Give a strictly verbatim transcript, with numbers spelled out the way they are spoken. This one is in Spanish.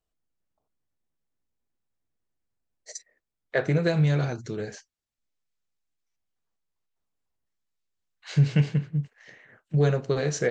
¿A ti no te dan miedo las alturas? Bueno, puede ser.